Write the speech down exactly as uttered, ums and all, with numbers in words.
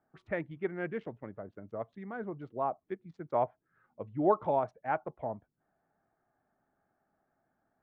tank, you get an additional twenty-five cents off. So you might as well just lop fifty cents off of your cost at the pump